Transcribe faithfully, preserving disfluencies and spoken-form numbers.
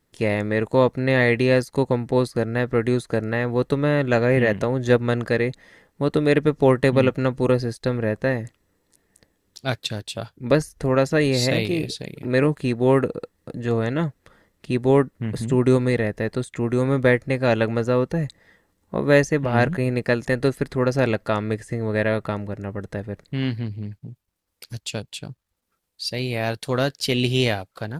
क्या है, मेरे को अपने आइडियाज़ को कंपोज करना है, प्रोड्यूस करना है, वो तो मैं लगा ही हम्म। रहता हूँ जब मन करे। वो तो मेरे पे पोर्टेबल हम्म। अपना पूरा सिस्टम रहता है। अच्छा अच्छा। बस थोड़ा सा ये है सही कि है सही है। मेरे को कीबोर्ड जो है ना, कीबोर्ड हम्म। हम्म। स्टूडियो में ही रहता है, तो स्टूडियो में बैठने का अलग मज़ा होता है। और वैसे बाहर हम्म। कहीं निकलते हैं तो फिर थोड़ा सा अलग काम, मिक्सिंग वगैरह का काम करना पड़ता है फिर। हम्म। हम्म। हम्म। हम्म। अच्छा अच्छा। सही है यार, थोड़ा चिल ही है आपका ना।